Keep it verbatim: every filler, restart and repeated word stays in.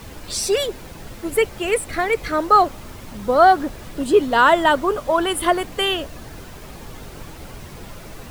She, तुझे case खाणे थांबव. बघ, तुझी लाळ लागून ओले झालेत ते.